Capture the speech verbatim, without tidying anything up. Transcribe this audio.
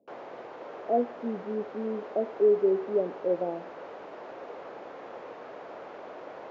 S D G C, S A J C and O V A.